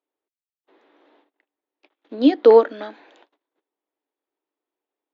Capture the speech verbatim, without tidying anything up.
не дорна